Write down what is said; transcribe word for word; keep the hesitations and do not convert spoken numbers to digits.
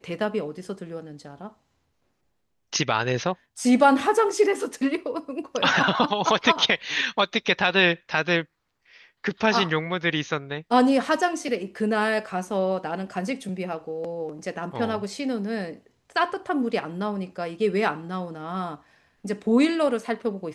대답이 어디서 들려왔는지 알아? 집 안에서? 집안 화장실에서 들려오는 거야. 어떻게, 어떻게 다들, 다들 급하신 아, 용무들이 있었네. 아니, 화장실에 이- 그날 가서 나는 간식 준비하고 이제 어, 남편하고 신우는 따뜻한 물이 안 나오니까 이게 왜 안 나오나 이제 보일러를 살펴보고